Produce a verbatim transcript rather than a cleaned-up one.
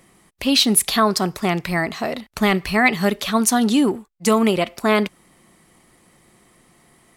Patients count on Planned Parenthood. Planned Parenthood counts on you. Donate at Planned